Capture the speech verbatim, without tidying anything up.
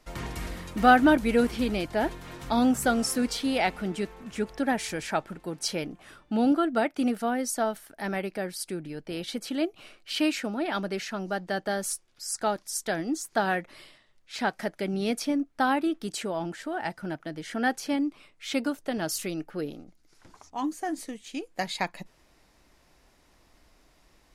বার্মার বিরোধী নেতা অং সাং সুচি এখন যুক্তরাষ্ট্র সফর করছেন। মঙ্গলবার তিনি ভয়েস অফ আমেরিকার স্টুডিওতে এসেছিলেন। সেই সময় আমাদের সংবাদদাতা স্কট স্টার্নস তার সাক্ষাৎকার নিয়েছেন। তারই কিছু অংশ এখন আপনাদের শোনাচ্ছেন শেগুফতা নাসরিন কুইন। অং সান সুচি তার সাক্ষাৎ